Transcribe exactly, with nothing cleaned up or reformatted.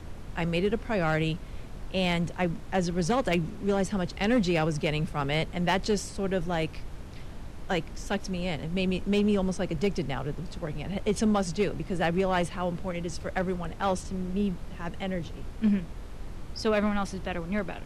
I made it a priority, and I, as a result, I realized how much energy I was getting from it, and that just sort of like, like sucked me in. It made me made me almost like addicted now to, to working at it. It's a must do because I realize how important it is for everyone else to me have energy. Mm-hmm. So everyone else is better when you're better.